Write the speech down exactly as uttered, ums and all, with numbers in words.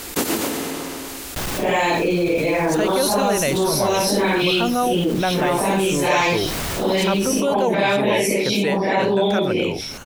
Cycle सालायनाय समाव मोखाङाव नांनाय गुसु बारखौ साफ्रोमबो गावनि जिउआव खेबसे मोनदांथारनांगौ।